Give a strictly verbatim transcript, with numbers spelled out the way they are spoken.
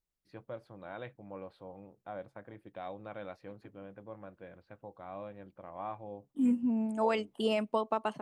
sacrificios personales, como lo son haber sacrificado una relación simplemente por mantenerse enfocado en el trabajo. Ujú, o el tiempo para pasar